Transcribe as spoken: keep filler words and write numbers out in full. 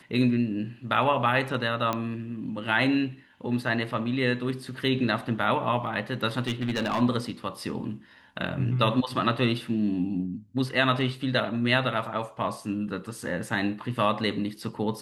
irgendwie ein Bauarbeiter, der da rein, um seine Familie durchzukriegen, auf dem Bau arbeitet. Das ist natürlich wieder eine andere Situation. Ähm, mhm. Dort muss man natürlich, muss er natürlich viel da, mehr darauf aufpassen, dass er sein Privatleben nicht zu kurz